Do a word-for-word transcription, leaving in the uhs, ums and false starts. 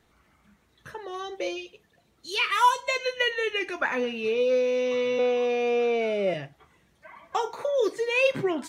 Come on, babe. Yeah. Oh, no, no, no, no, no. Go back. Yeah. Oh, cool. It's in April,